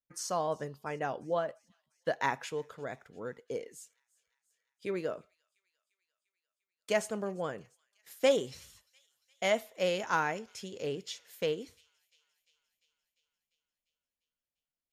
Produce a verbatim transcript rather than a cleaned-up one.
solve and find out what the actual correct word is. Here we go. Guess number one, faith. F A I T H, faith.